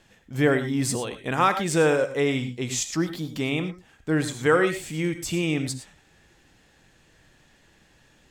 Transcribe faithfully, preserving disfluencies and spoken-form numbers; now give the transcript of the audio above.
very easily. And hockey's a, a, a streaky game. There's very few teams